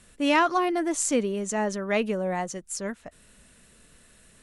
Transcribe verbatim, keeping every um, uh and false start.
The outline of the city is as irregular as its surface.